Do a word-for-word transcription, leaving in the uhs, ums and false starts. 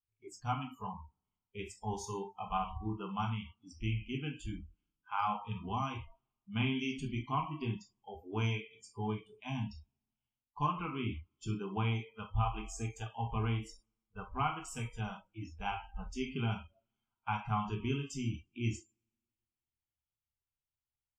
is coming from. It's also about who the money is being given to, how and why, mainly to be confident of where it's going to end. Contrary to the way the public sector operates, the private sector is that particular. Accountability is